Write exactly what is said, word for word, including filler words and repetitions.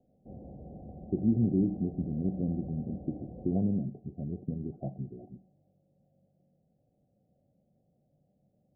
Für diesen Weg müssen die notwendigen Institutionen und Mechanismen geschaffen werden.